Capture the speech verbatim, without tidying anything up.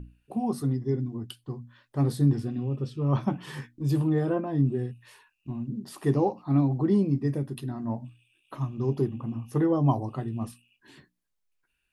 コースに出るのがきっと楽しいんですよね。私は自分がやらないんで、うんですけど、あのグリーンに出た時のあの感動というのかな、それはまあ分かります。